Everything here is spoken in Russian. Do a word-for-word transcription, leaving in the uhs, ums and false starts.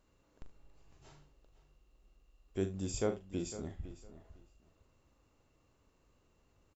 пятьдесят песня